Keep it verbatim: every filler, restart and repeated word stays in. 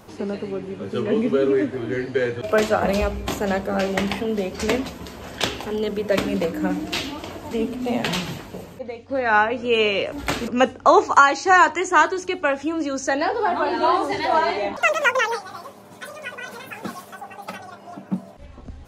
सना तो बहुत पर जा रहे हैं आप सना का रिएक्शन देखने, हमने अभी तक नहीं देखा, देखते हैं। देखो यार ये मत ओफ आशा आते साथ उसके परफ्यूम्स यूज करना तुम्हारे